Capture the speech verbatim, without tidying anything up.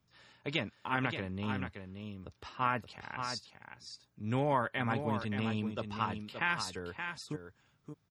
Again, I'm not going to name. I'm not going to name the podcast. The podcast. Nor am nor I going to name, going the, to podcaster name the podcaster who